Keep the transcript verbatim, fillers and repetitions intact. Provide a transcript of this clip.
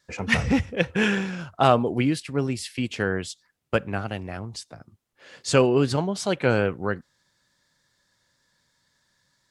I'm sorry. um, we used to release features, but not announce them. So it was almost like a re-